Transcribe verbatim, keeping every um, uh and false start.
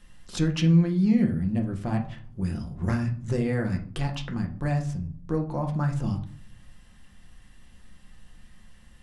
Search him a year and never find. Well, right there I catched my breath and broke off my thought.